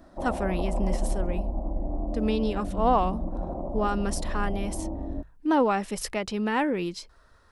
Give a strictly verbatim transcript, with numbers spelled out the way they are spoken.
Suffering is necessary. The meaning of all one must harness. My wife is getting married.